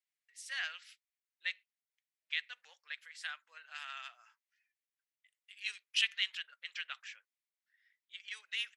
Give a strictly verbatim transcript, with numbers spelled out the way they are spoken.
itself, like, get a book, like, for example, uh, you check the intro- introduction. You, you they